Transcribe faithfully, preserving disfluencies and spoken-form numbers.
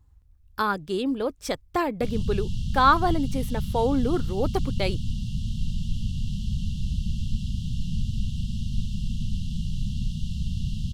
ఆ గేమ్లో చెత్త అడ్డగింపులు, కావాలని చేసిన ఫౌల్లు రోత పుట్టాయి.